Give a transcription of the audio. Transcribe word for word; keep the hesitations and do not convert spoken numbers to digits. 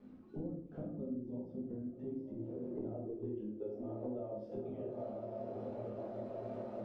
Pork cutlet is also very tasty. In our religion, does not allow sticking your tongue